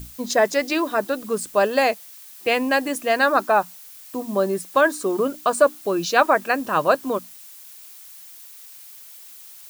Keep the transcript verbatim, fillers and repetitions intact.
मनशाचे जीव हातूंत घुस्पल्ले तेन्ना दिसलें ना म्हाका तूं मनीसपण सोडून असो पयशां फाटल्यान धांवत म्हूण.